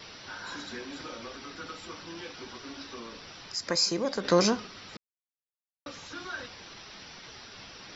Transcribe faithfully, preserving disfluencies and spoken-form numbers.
спасибо ты тоже